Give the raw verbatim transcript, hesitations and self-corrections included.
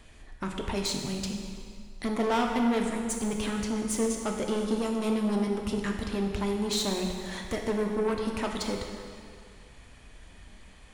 After patient waiting, and the love and reverence in the countenances of the eager young men and women looking up at him plainly showed that the reward he coveted